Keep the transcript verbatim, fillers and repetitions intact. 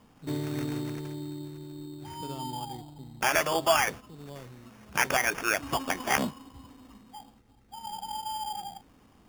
Hello, boys. I gotta see a fucking thing.